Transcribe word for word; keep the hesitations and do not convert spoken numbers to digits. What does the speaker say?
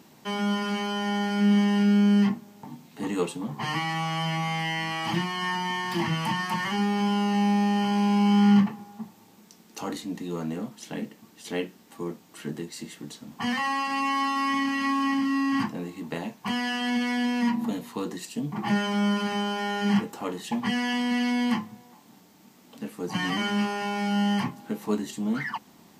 फेरि गर्छु म थर्टी सिक्सदेखि भन्ने हो स्लाइड स्लाइड फोर फ्रेदेखि सिक्स फिटसम्म त्यहाँदेखि back fourth string third string fourth fourth स्ट्रिङमा